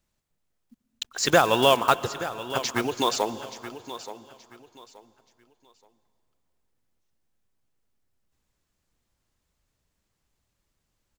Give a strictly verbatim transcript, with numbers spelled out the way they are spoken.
سيبها على الله، ما حد محدش بيموت ناقص عمر.